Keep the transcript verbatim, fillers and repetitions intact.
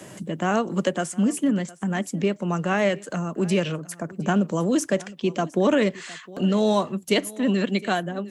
тебе, да, вот эта осмысленность, она тебе помогает а, удерживаться как-то, да, на плаву, искать какие-то опоры, но в детстве наверняка, да,